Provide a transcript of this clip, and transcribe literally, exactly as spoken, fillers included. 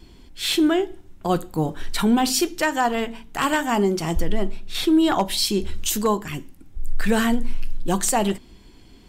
힘을 얻고 정말 십자가를 따라가는 자들은 힘이 없이 죽어간 그러한 역사를